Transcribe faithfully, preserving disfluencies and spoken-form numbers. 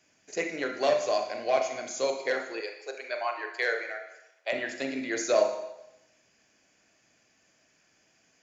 taking your gloves off and watching them so carefully and clipping them onto your carabiner, and you're thinking to yourself,